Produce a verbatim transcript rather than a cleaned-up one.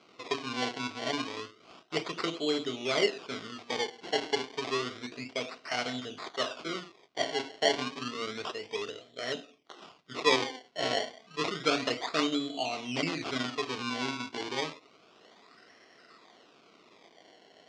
cooking welcome handbook. Just to take away the right things, but it also preserves the complex patterns and structures that were present in the initial data, right? And so, uh, this is done by training on many examples of noisy data.